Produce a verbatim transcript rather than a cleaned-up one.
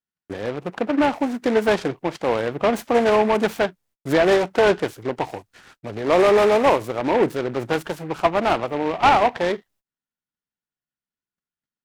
ואתה תקבל מאה אחוז utilization, כמו שאתה רואה, וכל המספרים יראו מאוד יפה. זה יעלה יותר כסף, לא פחות. ואני, לא, לא, לא, לא, לא, זה רמאות, זה לבזבז כסף בכוונה, ואתה אומר, אה, אוקיי.